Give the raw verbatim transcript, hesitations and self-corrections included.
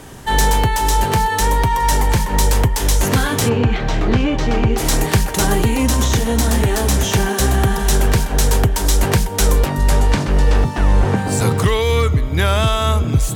Смотри, летит в твоей душе моя душа. Закрой меня.